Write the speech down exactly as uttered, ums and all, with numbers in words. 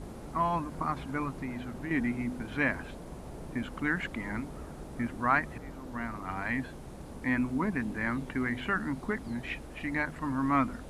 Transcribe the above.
all the possibilities of beauty he possessed. His clear skin, his bright hazel brown eyes, and wedded them to a certain quickness she got from her mother.